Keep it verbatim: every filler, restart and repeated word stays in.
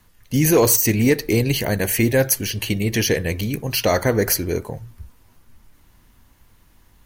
Diese oszilliert ähnlich einer Feder zwischen kinetischer Energie und starker Wechselwirkung.